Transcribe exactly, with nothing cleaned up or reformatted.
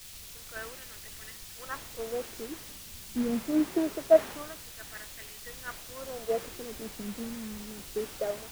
cinco euros, no te pones una sola aquí. Y es un sitio súper chulo, chica, para salir de un apuro, un día que se le presenta una pista, una